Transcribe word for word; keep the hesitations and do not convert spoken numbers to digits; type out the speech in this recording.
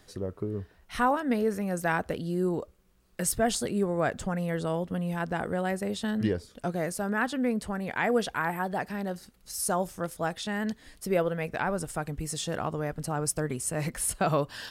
So that's cool. How amazing is that, that you, especially you were what, twenty years old when you had that realization? Yes. Okay. So imagine being twenty. I wish I had that kind of self-reflection to be able to make that. I was a fucking piece of shit all the way up until I was thirty-six. So